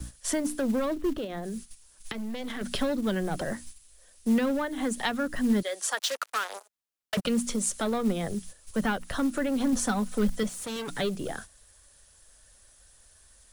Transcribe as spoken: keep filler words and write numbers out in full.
Since the world began, and men have killed one another, no one has ever committed such a crime against his fellow man without comforting himself with this same idea.